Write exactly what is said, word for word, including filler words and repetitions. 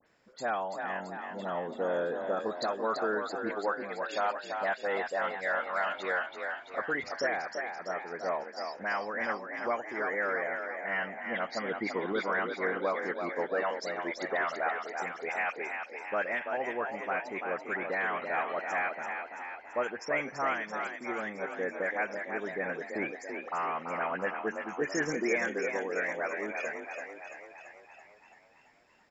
hotel, and you know the the hotel workers, the people working in the shops and cafes down here and around here are pretty sad about the results. Now we're in a wealthier area, and you know some of the people who live around here, the wealthier people, they don't seem to be too down about it. They seem to be happy, but all the working class people are pretty down about what's happening. But at the same time, there's a feeling that there hasn't really been a defeat. Um, you know, and this, this, this isn't the end of the Bolivarian Revolution.